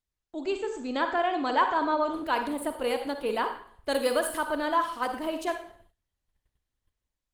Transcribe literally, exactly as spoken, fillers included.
उगीचच विनाकारण मला कामावरून काढण्याचा प्रयत्न केला तर व्यवस्थापनाला हातघाईच्या